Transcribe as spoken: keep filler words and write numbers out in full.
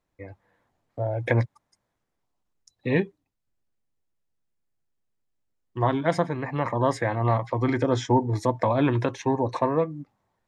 يعني. فكانت ايه. مع الاسف ان احنا خلاص يعني انا فاضل لي ثلاث شهور بالظبط او اقل من ثلاث شهور واتخرج.